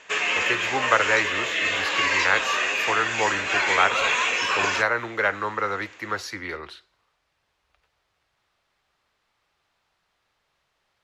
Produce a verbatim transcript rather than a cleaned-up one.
Aquests bombardejos indiscriminats foren molt impopulars i causaren un gran nombre de víctimes civils.